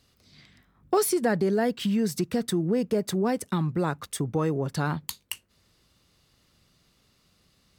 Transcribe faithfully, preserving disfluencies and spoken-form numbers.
osita dey like use the kettle wey get white and black to boil water.